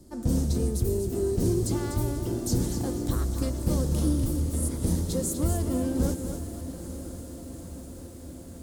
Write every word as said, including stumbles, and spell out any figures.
Blue jeans were good and tight, a pocket full of keys just wouldn't look